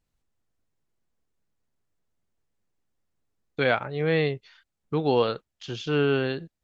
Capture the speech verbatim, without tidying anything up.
对啊，因为如果只是